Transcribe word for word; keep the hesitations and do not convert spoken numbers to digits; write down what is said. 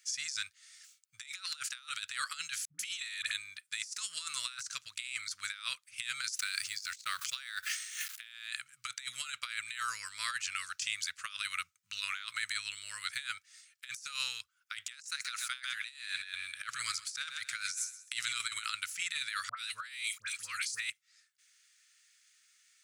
season. They got left out of it. They were undefeated, and they still won the last couple games without him as the he's their star player. Uh, but they won it by a narrower margin over teams they probably would have blown out, maybe a little more with him. And so I guess that got factored in, and everyone's upset because even though they went undefeated, they were highly ranked in Florida State.